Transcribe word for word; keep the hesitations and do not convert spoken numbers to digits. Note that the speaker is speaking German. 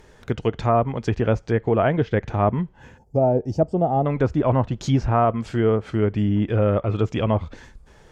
gedrückt haben und sich die Rest der Kohle eingesteckt haben. Weil ich habe so eine Ahnung, dass die auch noch die Keys haben für, für die, äh, also dass die auch noch